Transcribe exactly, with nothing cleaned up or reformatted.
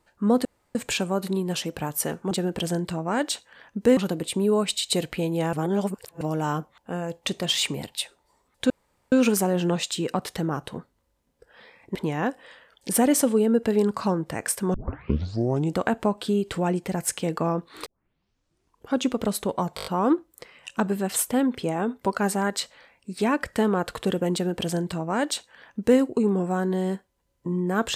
motyw przewodni naszej pracy będziemy prezentować, by może to być miłość, cierpienie, wola, czy też śmierć. To już w zależności od tematu. Nie, zarysowujemy pewien kontekst, może do epoki, tła literackiego. Chodzi po prostu o to, aby we wstępie pokazać, jak temat, który będziemy prezentować, był ujmowany na